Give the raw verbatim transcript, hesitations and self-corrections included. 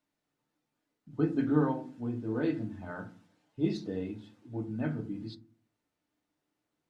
With the girl with the raven hair, his days would never be the same.